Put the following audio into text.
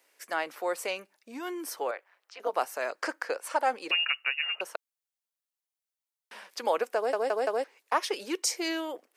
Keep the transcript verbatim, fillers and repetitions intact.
nine four생 윤솔 찍어봤어요. 크크 사람 이름 좀 어렵다고 했다고 했다고 했 Actually, you two